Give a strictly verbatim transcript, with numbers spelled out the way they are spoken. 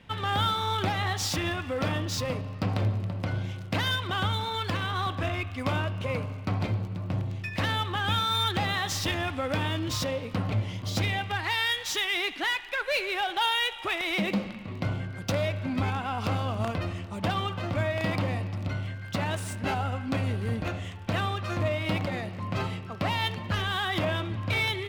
Come on, let's shiver and shake. Come on, I'll bake you a cake. Come on, let's shiver and shake. Shiver and shake like a real earthquake. Take my heart, don't break it. Just love me, don't fake it. When I am in